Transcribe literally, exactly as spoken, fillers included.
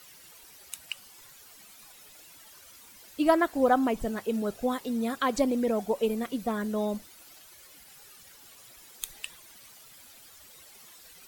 igana kura maita na imwe kwa inya, anja ni mirongo iri na ithano.